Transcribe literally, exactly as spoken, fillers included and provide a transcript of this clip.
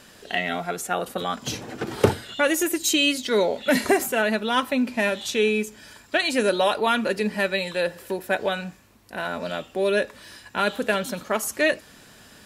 and I'll have a salad for lunch. Right, this is the cheese drawer. So I have Laughing Cow cheese. I don't usually have the light one, but I didn't have any of the full fat one uh, when I bought it. Uh, I put that on some Cruskit.